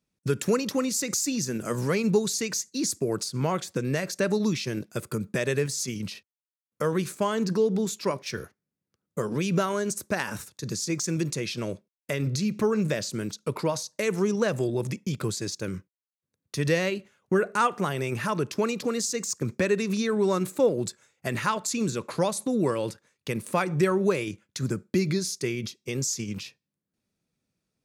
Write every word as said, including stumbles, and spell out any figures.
The twenty twenty-six season of Rainbow Six Esports marks the next evolution of competitive Siege. A refined global structure, a rebalanced path to the Six Invitational, and deeper investment across every level of the ecosystem. Today, we're outlining how the twenty twenty-six competitive year will unfold and how teams across the world can fight their way to the biggest stage in Siege.